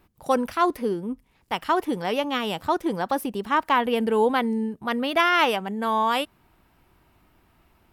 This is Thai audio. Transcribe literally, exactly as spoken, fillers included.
คนเข้าถึงแต่เข้าถึงแล้วยังไงอ่ะเข้าถึงแล้วประสิทธิภาพการเรียนรู้มันมันไม่ได้อ่ะมันน้อย